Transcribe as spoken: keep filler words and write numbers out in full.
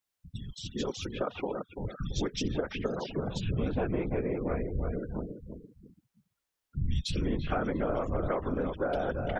feel successful with these external groups. What does that mean anyway? It means having a, a government that